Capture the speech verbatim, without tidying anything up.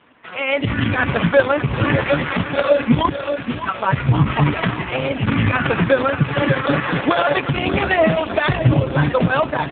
And if you got the feeling, and if you got the feeling, well, the king of the hill back like a well back.